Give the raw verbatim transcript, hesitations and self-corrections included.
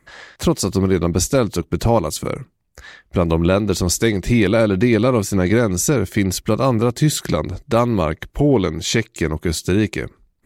trots att de redan beställts och betalats för. Bland de länder som stängt hela eller delar av sina gränser finns bland andra Tyskland, Danmark, Polen, Tjeckien och Österrike.